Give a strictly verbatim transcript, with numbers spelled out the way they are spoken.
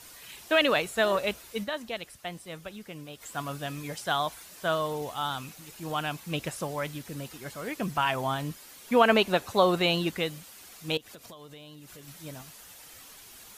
So anyway, so it, it does get expensive, but you can make some of them yourself. So um, if you want to make a sword, you can make it your sword. You can buy one. If you want to make the clothing, you could make the clothing. You could, you know,